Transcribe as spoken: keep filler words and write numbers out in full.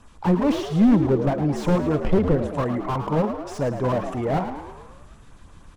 "I wish you would let me sort your papers for you, Uncle," said Dorothea.